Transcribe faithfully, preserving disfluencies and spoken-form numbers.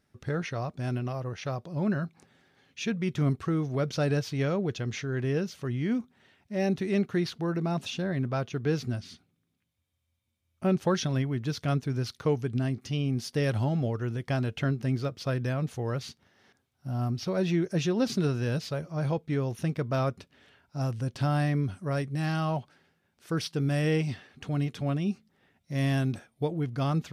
repair shop and an auto shop owner should be to improve website S E O, which I'm sure it is for you, and to increase word-of-mouth sharing about your business. Unfortunately, we've just gone through this COVID nineteen stay-at-home order that kind of turned things upside down for us. Um, so as you as you listen to this, I, I hope you'll think about uh, the time right now, first of May, twenty twenty, and what we've gone through.